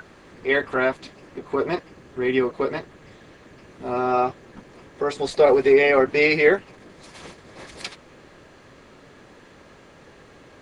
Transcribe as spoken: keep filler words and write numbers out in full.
aircraft equipment, radio equipment. Uh, first we'll start with the A R B here.